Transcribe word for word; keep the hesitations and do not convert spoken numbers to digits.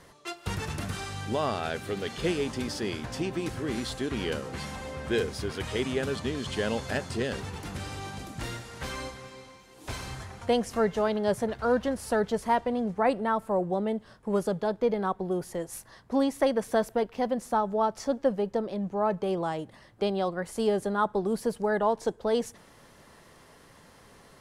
Live from the K A T C T V three studios, this is Acadiana's News Channel at ten. Thanks for joining us. An urgent search is happening right now for a woman who was abducted in Opelousas. Police say the suspect, Kevin Savoy, took the victim in broad daylight. Danielle Garcia is in Opelousas where it all took place.